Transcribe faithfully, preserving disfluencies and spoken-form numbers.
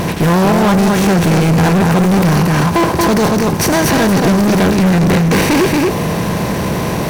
영원히 기억에 남을 겁니다. 어, 저도, 저도 친한 사람이 옵니라고 했는데